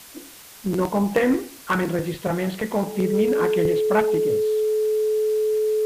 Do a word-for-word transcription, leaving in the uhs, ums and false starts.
No comptem amb enregistraments que confirmin aquelles pràctiques.